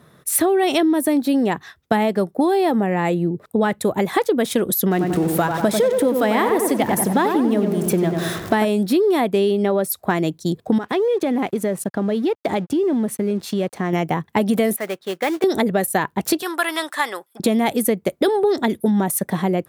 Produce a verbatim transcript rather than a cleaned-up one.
Sauran 'yan mazan jinya baya ga goya marayu wato Alhaji Bashir Usman Tofa. Bashir Tofa ya rasu da asbahin yau Litinin bayan jinya da yi na wasu kwanaki kuma an yi jana'izarsa kamar yadda addinin musulunci ya tanada a gidansa da ke gandun Albasa a cikin birnin Kano. Jana'izar da ɗimbin al'umma suka halatta.